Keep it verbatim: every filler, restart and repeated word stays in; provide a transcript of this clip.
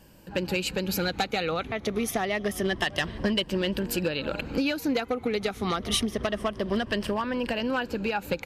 Pentru ei și pentru sănătatea lor ar trebui să aleagă sănătatea în detrimentul țigărilor. Eu sunt de acord cu legea fumatului și mi se pare foarte bună pentru oamenii care nu ar trebui afectați